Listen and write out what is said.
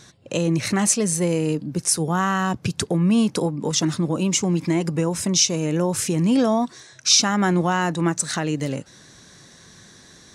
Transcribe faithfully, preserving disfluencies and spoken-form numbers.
נכנס לזה בצורה פתאומית, או, או שאנחנו רואים שהוא מתנהג באופן שלא אופייני לו, שם הנורה האדומה צריכה להידלק.